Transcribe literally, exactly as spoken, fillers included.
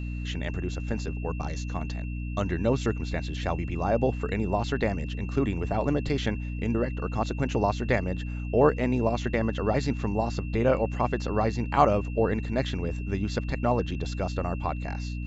and produce offensive or biased content. Under no circumstances shall we be liable for any loss or damage, including without limitation, indirect or consequential loss or damage, or any loss or damage arising from loss of data or profits arising out of or in connection with the use of technology discussed on our podcast.